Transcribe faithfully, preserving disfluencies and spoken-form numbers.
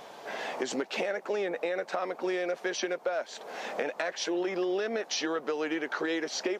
is mechanically and anatomically inefficient at best and actually limits your ability to create escape